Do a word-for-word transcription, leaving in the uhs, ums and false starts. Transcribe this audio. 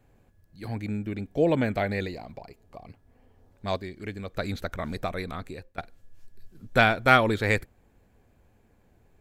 johonkin tyylin kolmeen tai neljään paikkaan. Mä otin, yritin ottaa Instagram-tarinaakin, että tää, tää oli se hetki.